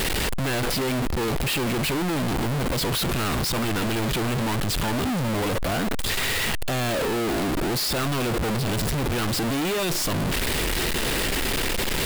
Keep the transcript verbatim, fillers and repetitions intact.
med ett gäng på tjugo personer och hoppas också kunna samla in en miljon kronor på marknadsfonden. Målet där. Eh, och, och sen håller vi på med lite till programsidéer som